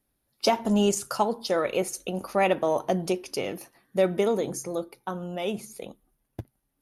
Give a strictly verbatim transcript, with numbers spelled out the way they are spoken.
Japanese culture is incredible addictive. Their buildings look amazing.